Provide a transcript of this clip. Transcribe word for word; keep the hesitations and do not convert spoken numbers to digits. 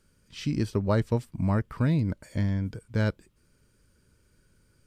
she is the wife of Mark Crane, and that